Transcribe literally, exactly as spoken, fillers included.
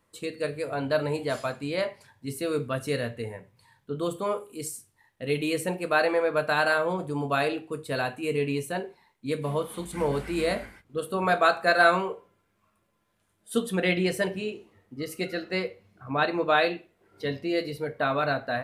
छेद करके अंदर नहीं जा पाती है, जिससे वे बचे रहते हैं। तो दोस्तों इस रेडिएशन के बारे में मैं बता रहा हूँ, जो मोबाइल को चलाती है रेडिएशन, ये बहुत सूक्ष्म होती है। दोस्तों मैं बात कर रहा हूँ सूक्ष्म रेडिएशन की, जिसके चलते हमारी मोबाइल चलती है, जिसमें टावर आता है।